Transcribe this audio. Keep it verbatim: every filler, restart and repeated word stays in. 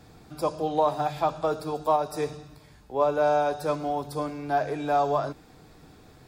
اتقوا الله حق تقاته ولا تموتن إلا وأنتم